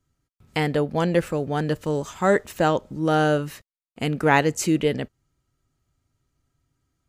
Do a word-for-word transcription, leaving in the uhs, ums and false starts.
and a wonderful, wonderful, heartfelt love and gratitude and